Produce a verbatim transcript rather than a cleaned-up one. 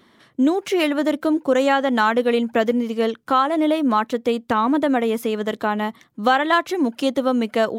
நூற்றி எழுபதற்கும் குறையாத நாடுகளின் பிரதிநிதிகள் காலநிலை மாற்றத்தை தாமதமடைய செய்வதற்கான வரலாற்று முக்கியத்துவம் மிக்க